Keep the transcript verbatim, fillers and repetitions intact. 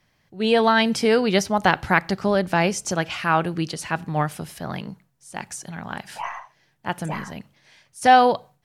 We align too. We just want that practical advice to like, how do we just have more fulfilling sex in our life? Yeah. That's amazing. Yeah. So